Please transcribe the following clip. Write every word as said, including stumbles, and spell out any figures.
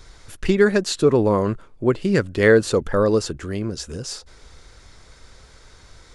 If Peter had stood alone, would he have dared so perilous a dream as this?